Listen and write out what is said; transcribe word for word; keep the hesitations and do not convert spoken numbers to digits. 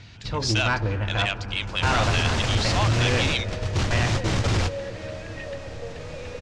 โชคดีมากเลยนะครับถ้าเราไม่ได้แข่งเลยแม่ง